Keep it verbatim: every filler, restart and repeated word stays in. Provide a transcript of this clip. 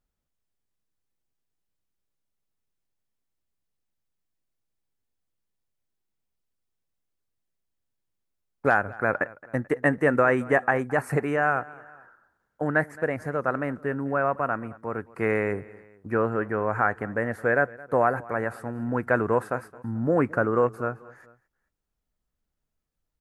Claro, claro. eh, enti- entiendo, ahí ya, ahí ya sería una experiencia totalmente nueva para mí, porque yo, yo, ajá, aquí en Venezuela todas las playas son muy calurosas, muy calurosas.